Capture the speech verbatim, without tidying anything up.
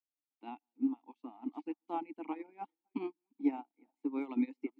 että mä osaan asettaa niitä rajoja. Mm. Ja, ja se voi olla myös